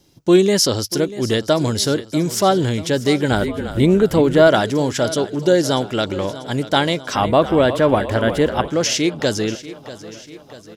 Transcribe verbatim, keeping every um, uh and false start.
पयलें सहस्त्रक उदेता म्हणसर इंफाल न्हंयच्या देगणांत निंगथौजा राजवंशाचो उदय जावंक लागलो आनी ताणें खाबा कुळाच्या वाठाराचेर आपलो शेक गाजयलो.